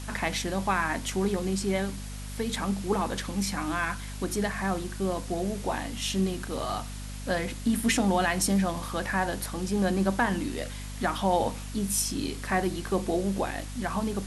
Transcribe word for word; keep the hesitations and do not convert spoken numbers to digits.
凯什的话，除了有那些非常古老的城墙啊，我记得还有一个博物馆是那个呃伊夫圣罗兰先生和他的曾经的那个伴侣，然后一起开的一个博物馆，然后那个